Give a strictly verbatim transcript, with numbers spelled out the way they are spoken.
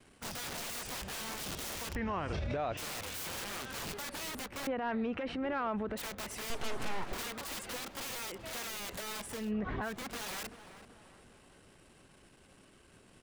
Continuare. Da. Era mica și mereu am avut așa o pasiune pentru sporturile care sunt